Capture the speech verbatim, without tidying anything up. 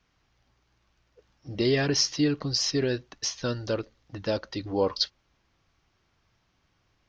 They are still considered standard didactic works.